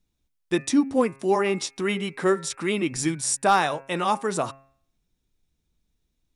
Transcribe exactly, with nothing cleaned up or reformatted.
The two point four inch three D curved screen exudes style and offers a